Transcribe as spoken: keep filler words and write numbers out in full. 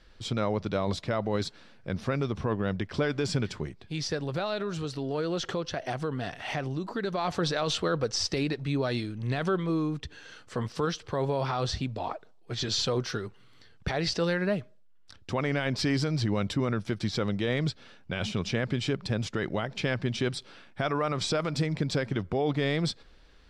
personnel with the Dallas Cowboys and friend of the program declared this in a tweet. He said, LaVell Edwards was the loyalest coach I ever met. Had lucrative offers elsewhere, but stayed at B Y U. Never moved from first Provo house he bought, which is so true. Patty's still there today. twenty-nine seasons. He won two hundred fifty-seven games, national championship, ten straight W A C championships, had a run of seventeen consecutive bowl games.